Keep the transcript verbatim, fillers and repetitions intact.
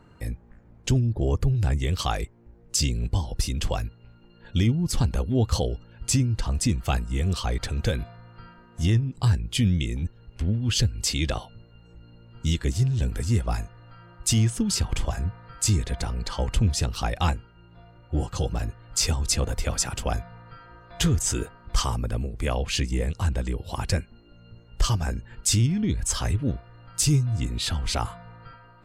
中国东南沿海警报频传，流窜的倭寇经常进犯沿海城镇，沿岸军民不胜其扰。一个阴冷的夜晚，几艘小船借着涨潮冲向海岸，倭寇们悄悄地跳下船。这次他们的目标是沿岸的柳华镇，他们劫掠财物，奸淫烧杀。